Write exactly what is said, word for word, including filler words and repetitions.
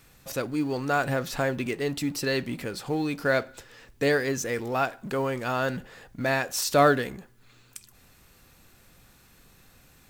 that we will not have time to get into today because holy crap, there is a lot going on. Matt, starting